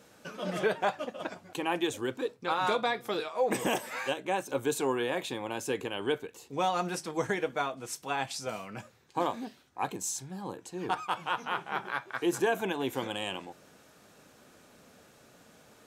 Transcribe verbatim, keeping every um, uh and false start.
Can I just rip it? No, uh, go back for the, oh. That got a visceral reaction when I said, can I rip it? Well, I'm just worried about the splash zone. Hold on, I can smell it too. It's definitely from an animal.